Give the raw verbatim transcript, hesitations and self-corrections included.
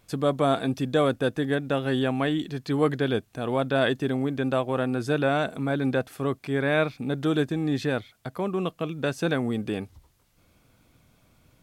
سبابا انت داوة تاتيقد داغي يمي تتوقدلت تروادا اتيرن ويندن داغورا نزلا مالن دات فروك كيرير ندولة النيجر أكون دون قل دا سلام ويندين